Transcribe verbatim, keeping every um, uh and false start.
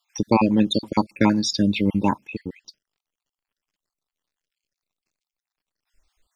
development of Afghanistan during that period.